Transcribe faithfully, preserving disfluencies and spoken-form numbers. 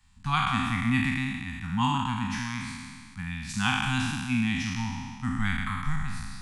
Thought insignificant at the moment of a choice, but it is not pleasantly measurable for practical purposes.